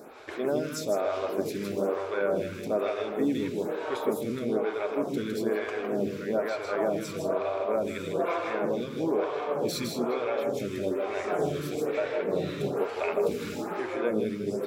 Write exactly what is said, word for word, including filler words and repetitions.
Finanza, la Federazione Europea è entrata nel vivo, questo torneo vedrà tutte le sere ragazzi e ragazze alla pratica della disciplina pallavolo e si situerà sul centro della Lega, questo spettacolo molto importante. Io ci tengo a ringraziare